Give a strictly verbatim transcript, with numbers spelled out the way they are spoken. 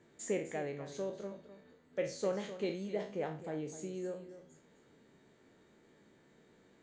cerca de nosotros, personas queridas que han fallecido.